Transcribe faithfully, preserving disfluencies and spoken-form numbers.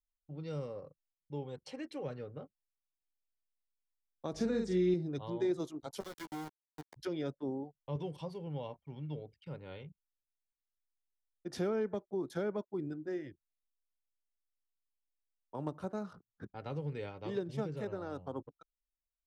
뭐냐, 너 뭐냐 체대 쪽 아니었나? 아, 체대지. 근데 아, 군대에서 좀 다쳐가지고 걱정이야 또. 아, 너 가서 그러면 앞으로 운동 어떻게 하냐? 이? 재활받고 재활받고 있는데 막막하다. 아, 나도 근데 야, 나도 일 년 휴학해야 되나 공대잖아. 바로.